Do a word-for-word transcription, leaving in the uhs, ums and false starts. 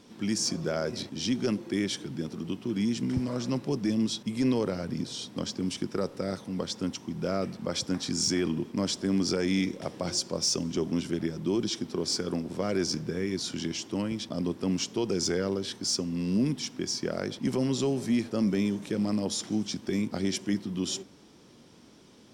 multiplicidade gigantesca dentro do turismo e nós não podemos ignorar isso. Nós temos que tratar com bastante cuidado, bastante zelo. Nós temos aí a participação de alguns vereadores que trouxeram várias ideias, sugestões, anotamos todas elas, que são muito especiais, e vamos ouvir também o que a Manaus Cult tem a respeito dos